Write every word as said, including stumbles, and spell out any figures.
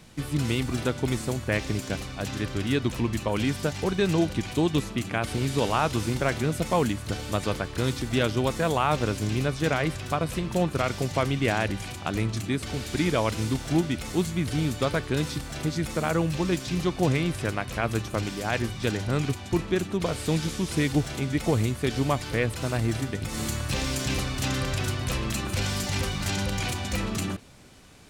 e membros da comissão técnica. A diretoria do Clube Paulista ordenou que todos ficassem isolados em Bragança Paulista, mas o atacante viajou até Lavras, em Minas Gerais, para se encontrar com familiares. Além de descumprir a ordem do clube, os vizinhos do atacante registraram um boletim de ocorrência na casa de familiares de Alejandro por perturbação de sossego em decorrência de uma festa na residência.